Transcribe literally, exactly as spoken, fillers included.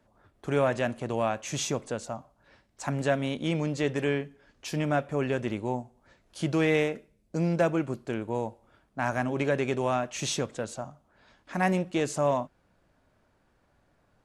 두려워하지 않게 도와 주시옵소서. 잠잠히 이 문제들을 주님 앞에 올려드리고 기도의 응답을 붙들고 나아가는 우리가 되게 도와 주시옵소서. 하나님께서